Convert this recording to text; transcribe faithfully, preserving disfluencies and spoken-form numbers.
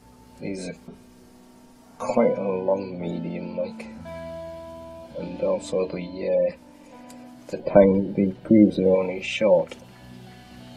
These are quite a long medium, like, and also the uh, the time the grooves are only short.